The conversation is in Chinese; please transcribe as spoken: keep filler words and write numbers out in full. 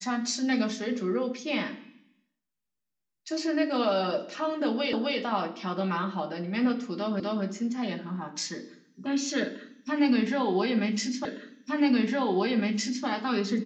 像吃那个水煮肉片，就是那个汤的味味道调的蛮好的，里面的土豆和豆和青菜也很好吃，但是它那个肉我也没吃出来，它那个肉我也没吃出来到底是